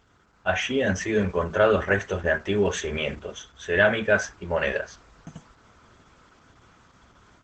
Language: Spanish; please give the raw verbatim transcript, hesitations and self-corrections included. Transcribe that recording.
Allí han sido encontrados restos de antiguos cimientos, cerámicas y monedas.